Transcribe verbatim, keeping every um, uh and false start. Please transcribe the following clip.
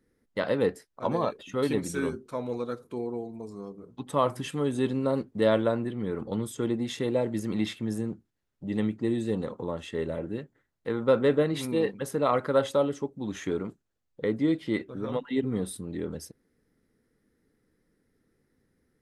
Ya evet ama Hani şöyle bir durum. kimse tam olarak doğru olmaz abi. Bu tartışma üzerinden değerlendirmiyorum. Onun söylediği şeyler bizim ilişkimizin dinamikleri üzerine olan şeylerdi. E, ve ve ben işte Hmm. mesela arkadaşlarla çok buluşuyorum. E, diyor ki zaman Aha. ayırmıyorsun diyor mesela.